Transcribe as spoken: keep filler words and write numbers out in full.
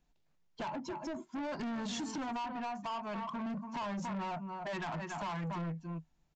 Ya açıkçası e, şu sıralar biraz daha böyle komik tarzına böyle sardım.